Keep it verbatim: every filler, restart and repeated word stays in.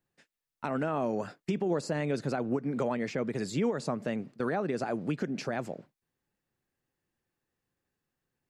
I don't know. People were saying it was because I wouldn't go on your show because it's you or something. The reality is I, we couldn't travel.